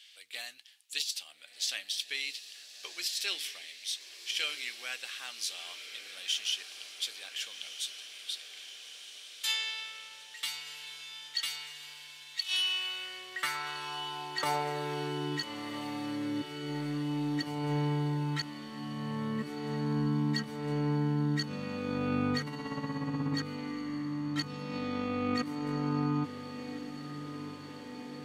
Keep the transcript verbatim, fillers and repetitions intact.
Again, this time at the same speed, but with still frames, showing you where the hands are in relationship to the actual notes of the music.